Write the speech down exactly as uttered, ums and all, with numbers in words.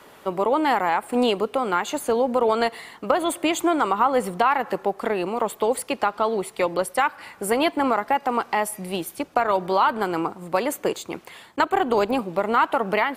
оборони РФ, нібито наші сили оборони безуспішно намагались вдарити по Криму, Ростовській та Калузькій областях зенітними ракетами С двісті, переобладнаними в балістичні. Напередодні губернатор Брянської